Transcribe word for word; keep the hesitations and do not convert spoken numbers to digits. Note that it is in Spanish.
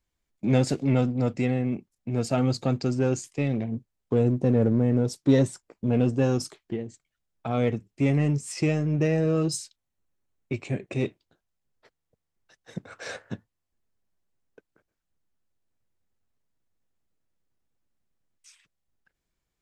No, so- no, no tienen, no sabemos cuántos dedos tengan. Pueden tener menos pies, menos dedos que pies. A ver, tienen cien dedos y que, que